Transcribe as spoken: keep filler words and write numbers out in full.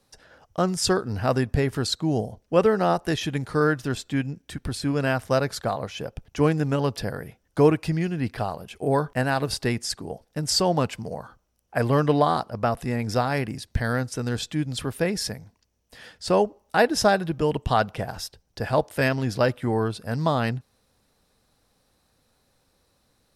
uncertain how they'd pay for school, whether or not they should encourage their student to pursue an athletic scholarship, join the military, go to community college or an out-of-state school, and so much more. I learned a lot about the anxieties parents and their students were facing. So I decided to build a podcast to help families like yours and mine